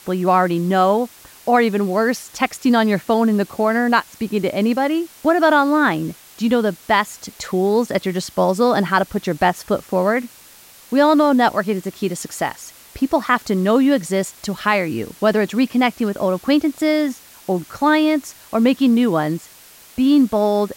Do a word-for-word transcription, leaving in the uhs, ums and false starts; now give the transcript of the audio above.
people you already know, or even worse, texting on your phone in the corner, not speaking to anybody? What about online? Do you know the best tools at your disposal and how to put your best foot forward? We all know networking is the key to success. People have to know you exist to hire you, whether it's reconnecting with old acquaintances, old clients, or making new ones. Being bold